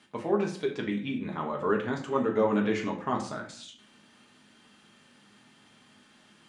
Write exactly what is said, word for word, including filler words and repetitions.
Before it is fit to be eaten, however, it has to undergo an additional process.